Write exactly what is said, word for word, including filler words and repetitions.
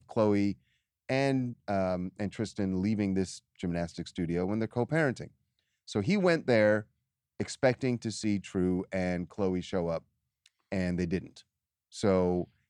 Chloe and um, and Tristan leaving this gymnastics studio when they're co-parenting. So he went there expecting to see True and Chloe show up, and they didn't. So